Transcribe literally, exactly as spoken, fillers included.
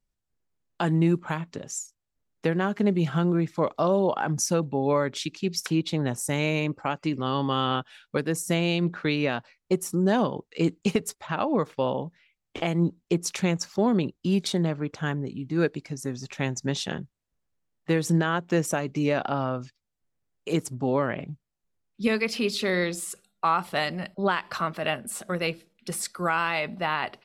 a new practice. They're not going to be hungry for, oh, I'm so bored. She keeps teaching the same pratiloma or the same kriya. It's no, it, it's powerful and it's transforming each and every time that you do it because there's a transmission. There's not this idea of it's boring. Yoga teachers often lack confidence, or they describe that